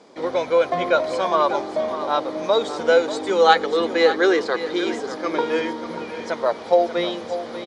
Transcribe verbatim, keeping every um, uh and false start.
We're going to go and pick up some of them, uh, but most of those still like a little bit. Really, it's our peas that's coming new, some of our pole beans.